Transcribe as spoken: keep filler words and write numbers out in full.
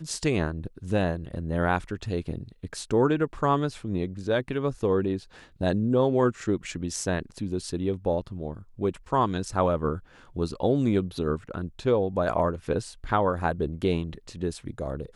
stand then and thereafter taken, extorted a promise from the executive authorities that no more troops should be sent through the city of Baltimore, which promise, however, was only observed until by artifice power had been gained to disregard it.